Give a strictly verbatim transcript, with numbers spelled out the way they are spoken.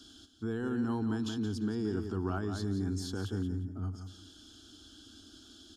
There no mention is made of the rising and setting of